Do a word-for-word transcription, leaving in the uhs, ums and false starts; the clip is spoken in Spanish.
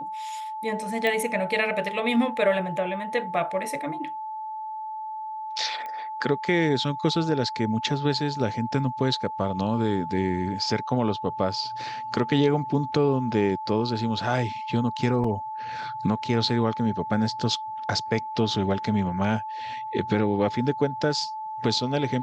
Y entonces ella dice que no quiere repetir lo mismo, pero lamentablemente va por ese camino. Creo que son cosas de las que muchas veces la gente no puede escapar, ¿no? De, de ser como los papás. Creo que llega un punto donde todos decimos, ay, yo no quiero, no quiero ser igual que mi papá en estos aspectos o igual que mi mamá, eh, pero a fin de cuentas, pues son el ejemplo